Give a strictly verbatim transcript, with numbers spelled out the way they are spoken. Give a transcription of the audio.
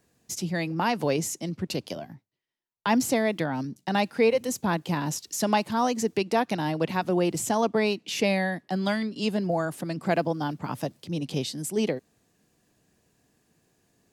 to hearing my voice in particular. I'm Sarah Durham, and I created this podcast so my colleagues at Big Duck and I would have a way to celebrate, share, and learn even more from incredible nonprofit communications leaders.